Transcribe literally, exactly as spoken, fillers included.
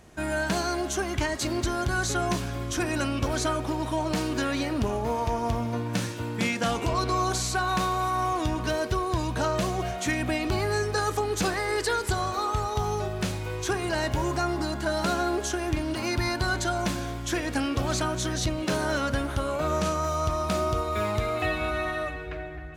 吹开清澈的手，吹冷多少哭红的眼眸，遇到过多少个渡口，却被迷人的风吹着走，吹来不刚的疼，吹远离别的愁，吹疼多少痴心的等候。